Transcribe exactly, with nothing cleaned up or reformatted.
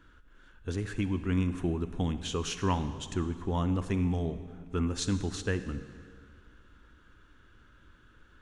as if he were bringing forward a point so strong as to require nothing more than the simple statement,